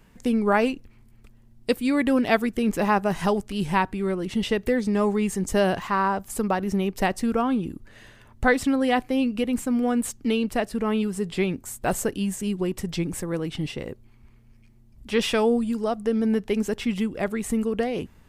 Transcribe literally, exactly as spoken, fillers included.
thing right. If you are doing everything to have a healthy, happy relationship, there's no reason to have somebody's name tattooed on you. Personally, I think getting someone's name tattooed on you is a jinx. That's an easy way to jinx a relationship. Just show you love them in the things that you do every single day.